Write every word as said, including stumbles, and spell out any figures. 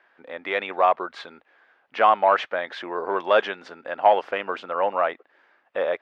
and Danny Roberts and John Marchbanks, who are, who are legends and, and Hall of Famers in their own right at